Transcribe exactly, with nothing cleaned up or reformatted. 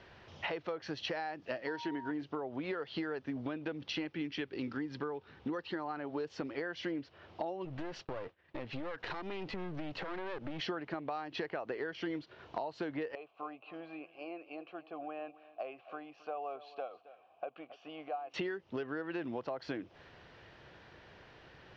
Hey folks, it's Chad at Airstream in Greensboro. We are here at the Wyndham Championship in Greensboro, North Carolina with some Airstreams on display. And if you are coming to the tournament, be sure to come by and check out the Airstreams. Also get a free koozie and enter to win a free solo stove. Hope to see you guys here. Live Riveted, and we'll talk soon.